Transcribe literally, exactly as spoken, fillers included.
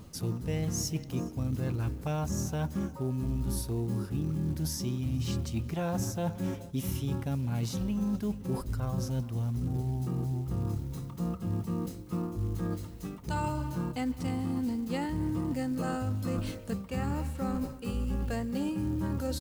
Soubesse que quando ela passa, o mundo sorrindo se enche de graça e fica mais lindo por causa do amor. Tall and tan and young and lovely, the girl from Ipanema goes